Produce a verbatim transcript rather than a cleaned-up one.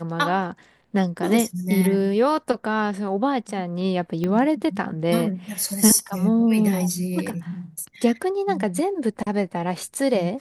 様あ、が、なんかね、そうですよいるね。よとか、そのおばあちゃんにやっぱ言われてたんで、うん、いや、それすなんかごい大もう、なんか事。逆になんか全部食べたら失礼